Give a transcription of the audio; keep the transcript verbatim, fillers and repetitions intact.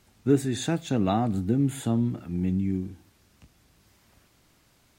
This is such a large dim sum menu.